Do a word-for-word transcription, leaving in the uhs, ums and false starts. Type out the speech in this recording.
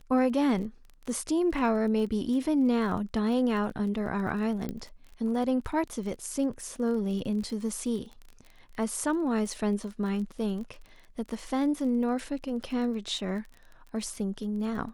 Or again, the steam power may be even now dying out under our island and letting parts of it sink slowly into the sea, as some wise friends of mine think that the fens in Norfolk and Cambridgeshire are sinking now.